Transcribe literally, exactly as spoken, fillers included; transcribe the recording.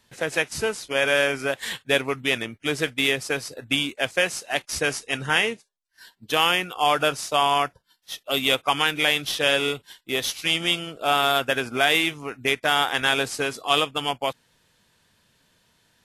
F S access, whereas uh, there would be an implicit D S S, D F S access in Hive. Join, order, sort, uh, your command line shell, your streaming, uh, that is live data analysis, all of them are possible.